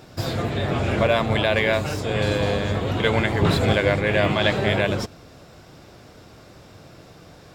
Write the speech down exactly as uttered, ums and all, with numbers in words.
Paradas muy largas, eh, creo que una ejecución de la carrera mala en general.